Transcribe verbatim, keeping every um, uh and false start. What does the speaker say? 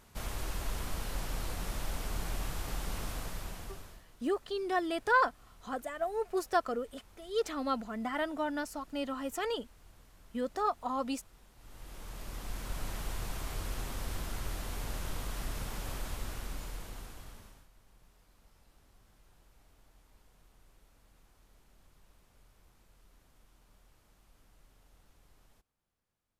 यो किन्डलले त हजारौँ पुस्तकहरू एकै ठाउँमा भण्डारण गर्न सक्ने रहेछ नि। यो त अविश्